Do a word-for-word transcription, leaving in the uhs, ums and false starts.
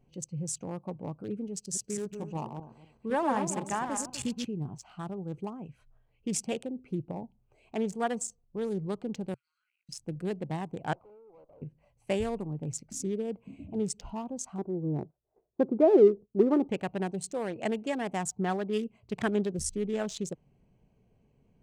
just a historical book, or even just a spiritual book, realize that God is teaching us how to live life. He's taken people, and he's let us really look into their lives, the good, the bad, the ugly, where they've failed and where they succeeded, and he's taught us how to live. So today, we want to pick up another story. And again, I've asked Melody to come into the studio. She's a